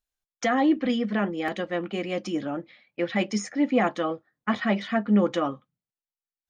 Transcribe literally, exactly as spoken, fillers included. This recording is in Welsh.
Dau brif raniad o fewngeiriaduron yw rhai disgrifiadol a rhai rhagnodol.